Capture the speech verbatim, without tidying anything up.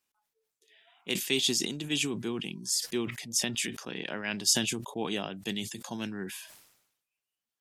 It features individual buildings built concentrically around a central courtyard beneath a common roof.